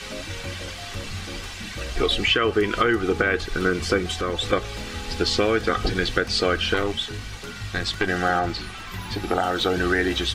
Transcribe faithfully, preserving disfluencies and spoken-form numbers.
Got some shelving over the bed, and then same style stuff to the sides, acting as bedside shelves, and spinning around. Typical Arizona, really, just